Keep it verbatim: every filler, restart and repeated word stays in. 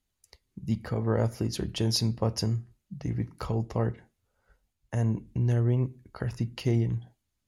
The cover athletes are Jenson Button, David Coulthard and Naren Karthikeyan.